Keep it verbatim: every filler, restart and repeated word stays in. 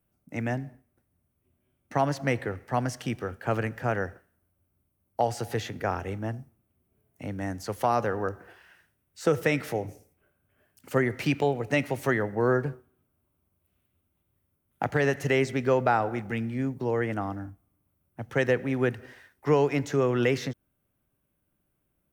Amen? Promise maker, promise keeper, covenant cutter, all-sufficient God. Amen? Amen. So, Father, we're so thankful for your people. We're thankful for your word. I pray that today as we go about, we'd bring you glory and honor. I pray that we would grow into a relationship